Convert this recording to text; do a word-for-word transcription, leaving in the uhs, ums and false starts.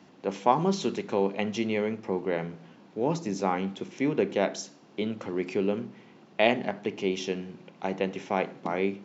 The pharmaceutical engineering programme was designed to fill the gaps in curriculum and application identified by